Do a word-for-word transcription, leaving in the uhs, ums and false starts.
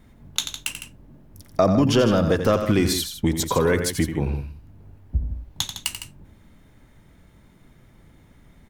Abuja na better place with correct people.